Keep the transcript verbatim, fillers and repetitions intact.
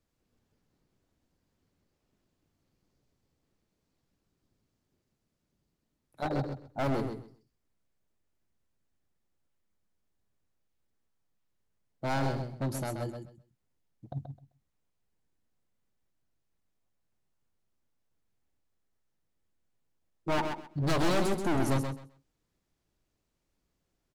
Allez, allez, allez, comme ça, vas-y. Non, de rien du tout, hein.